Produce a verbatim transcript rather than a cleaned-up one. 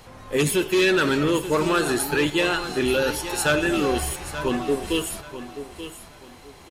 Estos tienen a menudo formas de estrella de las que salen los conductos. conductos